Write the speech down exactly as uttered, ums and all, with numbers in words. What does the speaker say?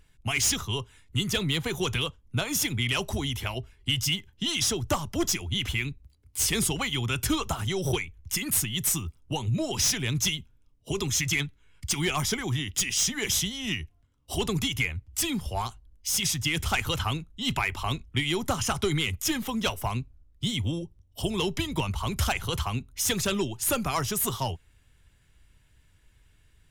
买十盒，您将免费获得男性理疗裤一条以及益寿大补酒一瓶，前所未有的特大优惠，仅此一次，望莫失良机。活动时间九月二十六日至十月十一日，活动地点金华西市街太和堂一百旁旅游大厦对面尖峰药房，义乌红楼宾馆旁太和堂香山路三百二十四号。